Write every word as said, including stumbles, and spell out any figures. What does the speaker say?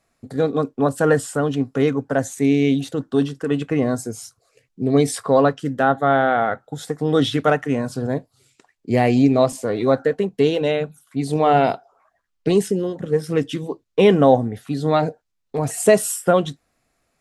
entendeu? Numa numa seleção de emprego para ser instrutor de leitura de crianças, numa escola que dava curso de tecnologia para crianças, né? E aí, nossa, eu até tentei, né? Fiz uma. Pense num processo seletivo enorme. Fiz uma, uma sessão de